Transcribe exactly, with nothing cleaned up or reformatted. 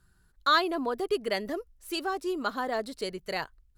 ఆయన మొదటి గ్రంథం శివాజీ మహారాజు చరిత్ర.